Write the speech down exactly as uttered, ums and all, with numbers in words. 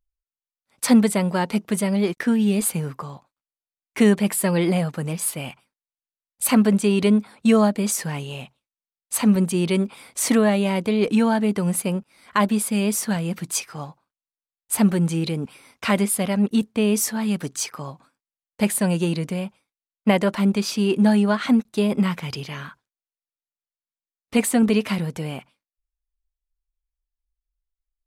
천부장과 백부장을 그 위에 세우고 그 백성을 내어보낼세. 삼분의 일은 요압의 수하에, 삼분의 일은 스루아의 아들 요압의 동생 아비새의 수하에 붙이고, 삼분의 일은 가드 사람 이때의 수하에 붙이고, 백성에게 이르되 나도 반드시 너희와 함께 나가리라. 백성들이 가로되